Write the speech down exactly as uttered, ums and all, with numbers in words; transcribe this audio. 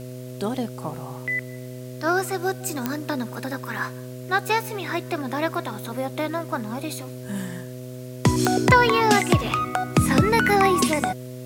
誰から？どうせぼっちのあんたのことだから、夏休み入っても誰かと遊ぶ予定なんかないでしょ。というわけで、そんな可愛そうな